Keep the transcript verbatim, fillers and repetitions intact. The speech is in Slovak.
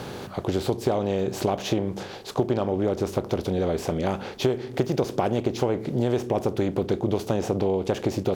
akože sociálne slabším skupinám obyvateľstva, ktoré to nedávajú sami. A čiže keď ti to spadne, keď človek nevie splácať tú hypotéku, dostane sa do ťažkej situácie